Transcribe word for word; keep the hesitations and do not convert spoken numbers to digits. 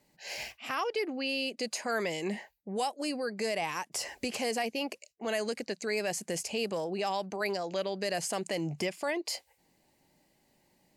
How did we determine what we were good at? Because I think when I look at the three of us at this table, we all bring a little bit of something different.